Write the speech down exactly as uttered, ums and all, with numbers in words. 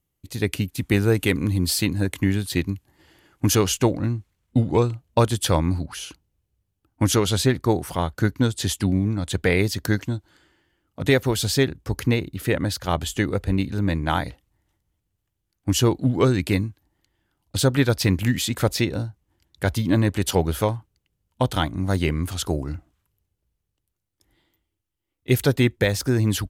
vigtigt at kigge de billeder igennem, hendes sind havde knyttet til den. Hun så stolen, uret og det tomme hus. Hun så sig selv gå fra køkkenet til stuen og tilbage til køkkenet, og derpå sig selv på knæ i færd med at skrabe støv af panelet med en negl. Hun så uret igen, og så blev der tændt lys i kvarteret, gardinerne blev trukket for, og drengen var hjemme fra skole. Efter det baskede hendes